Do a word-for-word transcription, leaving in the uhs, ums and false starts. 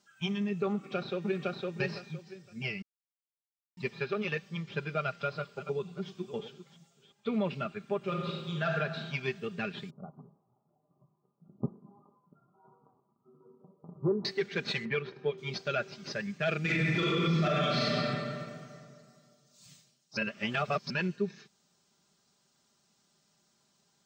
Inny dom wczasowy, czasowy nie. Gdzie w sezonie letnim przebywa na wczasach około dwustu osób. Tu można wypocząć i nabrać siły do dalszej pracy. Wielkie Przedsiębiorstwo Instalacji Sanitarnych cel apartmentów